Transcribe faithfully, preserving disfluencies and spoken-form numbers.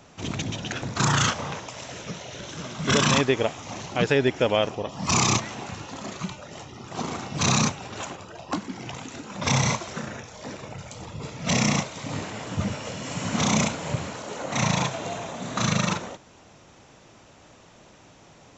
इधर नहीं दिख रहा, ऐसा ही दिखता है बाहर पूरा।